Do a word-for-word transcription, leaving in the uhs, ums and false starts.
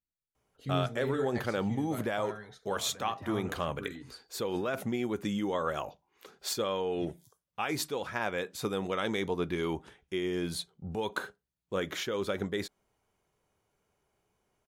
Uh, everyone kind of moved out or stopped doing comedy. So left me with the U R L. So I still have it. So then what I'm able to do is book like shows I can basically